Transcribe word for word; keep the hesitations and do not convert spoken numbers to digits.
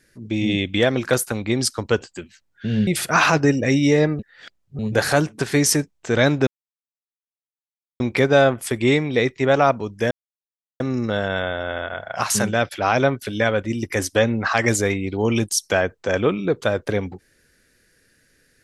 مم. بي بيعمل كاستم جيمز كومبetitive. مم. في احد الايام مم. دخلت فيست راندوم كده في جيم، لقيتني بلعب قدام آه، احسن مم. لاعب في العالم في اللعبه دي، اللي كسبان حاجه زي الوولدز بتاعت لول بتاعت ريمبو.